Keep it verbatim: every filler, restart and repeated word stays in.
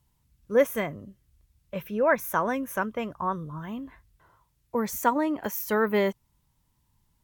Listen, if you are selling something online or selling a service